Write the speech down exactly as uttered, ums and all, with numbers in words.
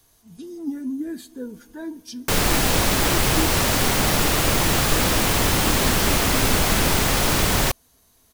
Winien jestem w tęczy.